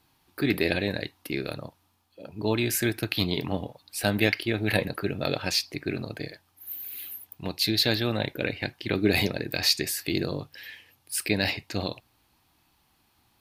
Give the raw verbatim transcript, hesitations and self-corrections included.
ゆっくり出られないっていう、あの合流する時にもうさんびゃっキロぐらいの車が走ってくるので、もう駐車場内からひゃっキロぐらいまで出してスピードをつけないと